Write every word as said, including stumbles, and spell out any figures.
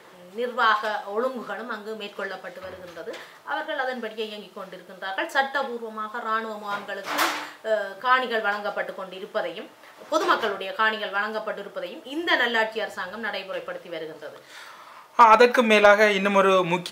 நிர்வாக ஒழுங்குகளும் அங்கு மேற்கொள்ளப்பட்டு வருகின்றது. அவர்கள் அதன்படியே இயங்கிக் கொண்டிருக்கின்றார்கள். சட்டபூர்வமாக இராணுவ முகாம்களுக்கு காணிகள் வழங்கப்பட்டு கொண்டிருப்பதையும் பொதுமக்களுடைய காணிகள் வழங்கப்பட்டிருப்பதையும் இந்த நல்லாட்சி அரசாங்கம் நடைமுறைப்படுத்தி வருகின்றது. அதற்கு மேலாக இன்னும் ஒரு முக்கிய